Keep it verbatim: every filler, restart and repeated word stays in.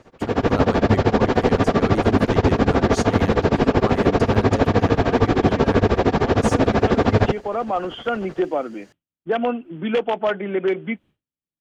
try to plow my big boy pants, you know, even if they didn't understand my intent and had a negative impact. করা মানুষরা নিতে পারবে, যেমন below property level,